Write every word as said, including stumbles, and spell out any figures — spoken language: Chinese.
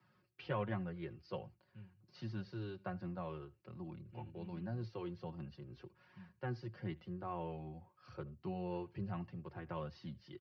漂亮的演奏，嗯，其实是单声道的录音，广播录音，但是收音收得很清楚，嗯，但是可以听到很多平常听不太到的细节。